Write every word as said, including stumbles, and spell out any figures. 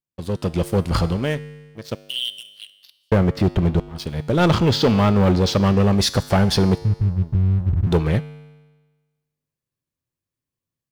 זאת הדלפות וכדומה, והמציאות המדומה של אפל. אנחנו שמענו על זה, שמענו על המשקפיים של דומה.